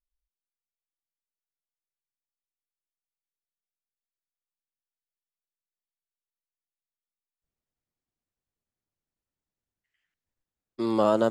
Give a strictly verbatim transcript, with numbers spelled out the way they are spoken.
ما انا